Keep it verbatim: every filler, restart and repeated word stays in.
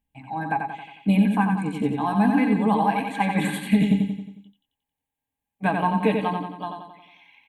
อย่างออยแบบเน้นฟังเฉยๆออยไม่ค่อยรู้หรอกว่าใครเป็นใครแบบลองเกิดลองลอง